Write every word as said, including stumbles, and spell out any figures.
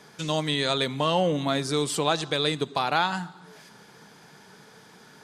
nome alemão, mas eu sou lá de Belém do Pará.